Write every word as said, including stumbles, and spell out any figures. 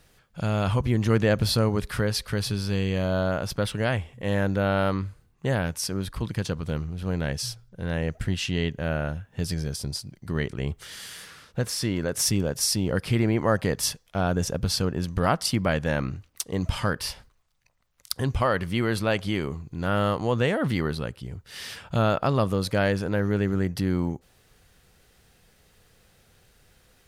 I uh, hope you enjoyed the episode with Chris. Chris is a, uh, a special guy. And um, yeah, it's, it was cool to catch up with him. It was really nice. And I appreciate uh, his existence greatly. Let's see, let's see, let's see. Arcadia Meat Market. Uh, this episode is brought to you by them in part. In part, viewers like you. Nah, well, they are viewers like you. Uh, I love those guys, and I really, really do